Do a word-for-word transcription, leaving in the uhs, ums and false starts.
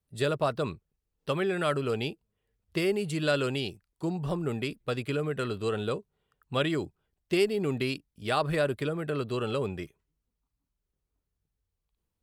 జలపాతం తమిళనాడులోని తేని జిల్లాలోని కుంభం నుండి పది కిలోమీటర్ల దూరంలో మరియు తేని నుండి యాభై ఆరు కిలోమీటర్ల దూరంలో ఉంది.